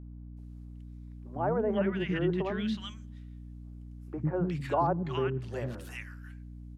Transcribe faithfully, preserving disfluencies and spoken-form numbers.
Why were they headed, Why were they to, headed Jerusalem? to Jerusalem? Because, because God, God lived there. there.